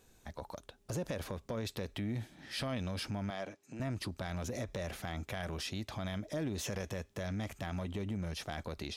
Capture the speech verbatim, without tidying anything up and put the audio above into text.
ágakat. Az eperfa pajzstetű sajnos ma már nem csupán az eperfán károsít, hanem előszeretettel megtámadja a gyümölcsfákat is.